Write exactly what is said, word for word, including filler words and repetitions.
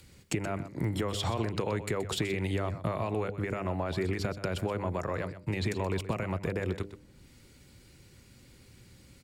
Jos hallinto-oikeuksiin ja alueviranomaisiin lisättäisiin voimavaroja, niin silloin olisi paremmat edellytykset